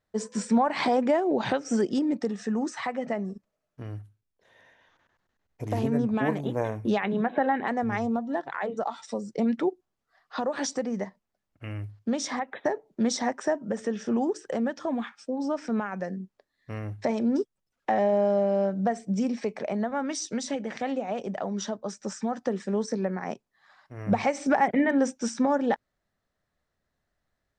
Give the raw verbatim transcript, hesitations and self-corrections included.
استثمار حاجة وحفظ قيمة الفلوس حاجة تانية. مم. خلينا فاهمني بمعنى ايه؟ نقول. يعني مثلا انا معايا مم. مبلغ عايزة احفظ قيمته، هروح اشتري ده. مم. مش هكسب مش هكسب بس الفلوس قيمتها محفوظة في معدن. مم. فاهمني؟ آه بس دي الفكرة، انما مش مش هيدخل لي عائد، او مش هبقى استثمرت الفلوس اللي معايا. مم. بحس بقى ان الاستثمار لا،